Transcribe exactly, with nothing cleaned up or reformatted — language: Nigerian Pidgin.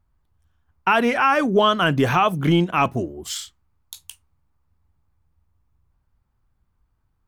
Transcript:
I dey eye one and dey have green apples.